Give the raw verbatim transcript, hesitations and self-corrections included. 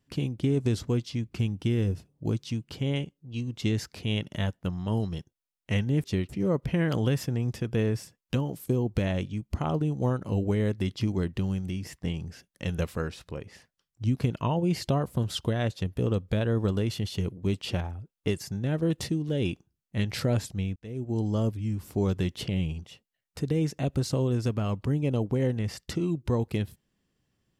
can give is what you can give. What you can't, you just can't at the moment. And if you're, if you're a parent listening to this, don't feel bad. You probably weren't aware that you were doing these things in the first place. You can always start from scratch and build a better relationship with child. It's never too late. And trust me, they will love you for the change. Today's episode is about bringing awareness to broken